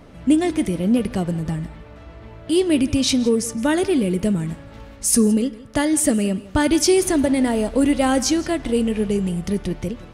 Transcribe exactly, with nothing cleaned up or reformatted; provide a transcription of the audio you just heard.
നിങ്ങൾക്ക് തിരഞ്ഞെടുക്കാവുന്നതാണ്. ഈ meditation course വളരെ ലളിതമാണ്. സൂമിൽ തത്സമയം പരിചയസമ്പന്നനായ ഒരു രാജയോഗ ട്രെയിനറുടെ നേതൃത്വത്തിൽ